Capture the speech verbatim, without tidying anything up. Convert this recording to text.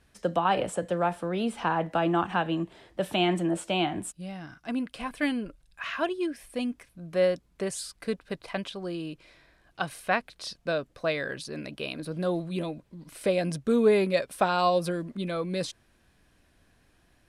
the bias that the referees had by not having the fans in the stands. Yeah. I mean, Catherine, how do you think that this could potentially affect the players in the games with no, you know, fans booing at fouls or, you know, missed?